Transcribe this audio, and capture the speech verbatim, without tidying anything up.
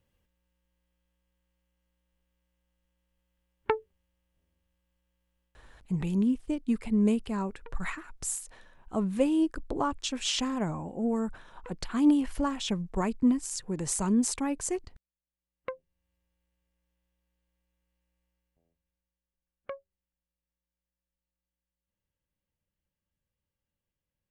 And beneath it you can make out, perhaps, a vague blotch of shadow or a tiny flash of brightness where the sun strikes it.